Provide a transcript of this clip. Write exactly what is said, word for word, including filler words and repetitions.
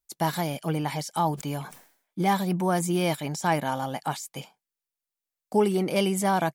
Sparé oli lähes autio, Lariboisierin sairaalalle asti. Kuljin Elisara